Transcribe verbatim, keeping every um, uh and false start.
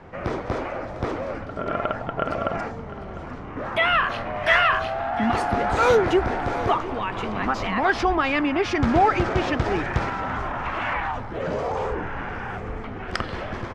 Must have been stupid fuck watching my Must back. Marshal my ammunition more efficiently.